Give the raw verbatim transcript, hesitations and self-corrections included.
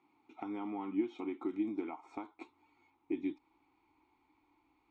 a néanmoins lieu sur les collines de l'Arfak et du